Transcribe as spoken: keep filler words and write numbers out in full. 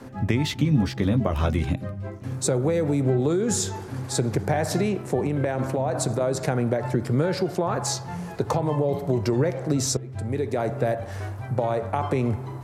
देश की मुश्किलें बढ़ा दी हैं। So where we will lose some capacity for inbound flights of those coming back through commercial flights, the Commonwealth will directly seek to mitigate that by upping